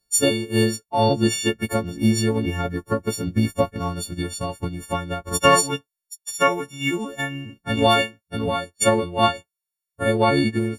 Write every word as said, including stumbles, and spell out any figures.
Saying is, all this shit becomes easier when you have your purpose, and be fucking honest with yourself when you find that purpose. Start with, start with you and, and why, and why, start with why. Right, why are you doing